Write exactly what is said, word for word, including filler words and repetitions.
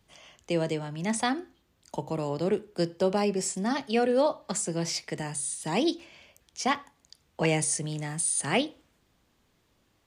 ではでは皆さん、心躍るグッドバイブスな夜をお過ごしください。じゃ、おやすみなさい。